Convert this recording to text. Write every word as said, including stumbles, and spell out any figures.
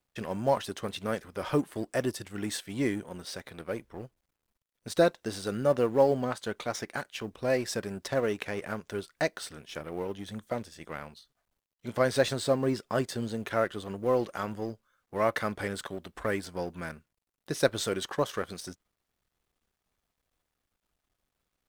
on March the twenty-ninth with a hopeful edited release for you on the second of April. Instead, this is another Rolemaster classic actual play set in Terre K Anther's excellent Shadow World using fantasy grounds. You can find session summaries, items and characters on World Anvil, where our campaign is called The Praise of Old Men. This episode is cross-referenced as